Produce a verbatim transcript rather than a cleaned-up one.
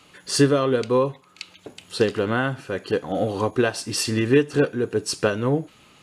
C'est vers le bas, tout simplement. Fait qu'on replace ici les vitres, le petit panneau.